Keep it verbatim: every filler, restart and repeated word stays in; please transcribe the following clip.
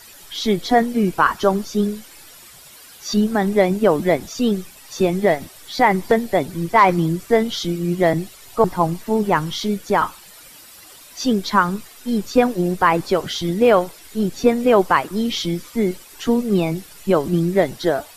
世称律法中心。其门人有忍信、贤忍、善僧等一代名僧十余人，共同敷养施教。庆长一千五百九十六、一千六百一十四初年，有名忍者，